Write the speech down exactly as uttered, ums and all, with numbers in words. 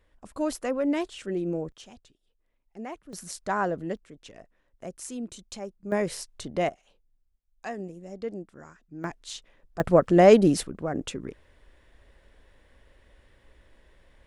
Of course, they were naturally more chatty, and that was the style of literature that seemed to take most today. Only they didn't write much, but what ladies would want to read.